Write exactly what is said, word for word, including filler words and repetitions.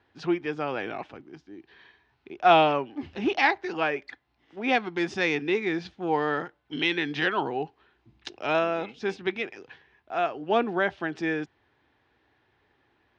tweet this out like, no, fuck this dude. Um, he acted like we haven't been saying niggas for men in general uh, since the beginning. Uh, one reference is